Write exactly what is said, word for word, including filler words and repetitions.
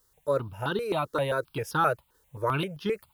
और भारी यातायात के साथ वाणिज्यिक